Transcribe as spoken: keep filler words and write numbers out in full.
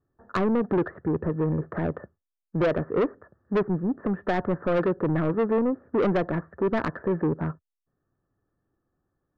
Eine Glücksspielpersönlichkeit. Wer das ist, wissen Sie zum Start der Folge genauso wenig wie unser Gastgeber Axel Weber.